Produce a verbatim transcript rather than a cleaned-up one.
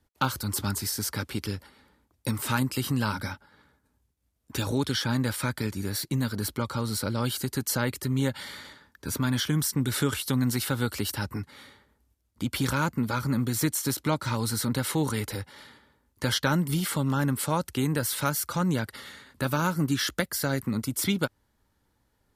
achtundzwanzigstes Kapitel. Im feindlichen Lager. Der rote Schein der Fackel, die das Innere des Blockhauses erleuchtete, zeigte mir, dass meine schlimmsten Befürchtungen sich verwirklicht hatten. Die Piraten waren im Besitz des Blockhauses und der Vorräte. Da stand wie vor meinem Fortgehen das Fass Cognac, da waren die Speckseiten und die Zwiebeln.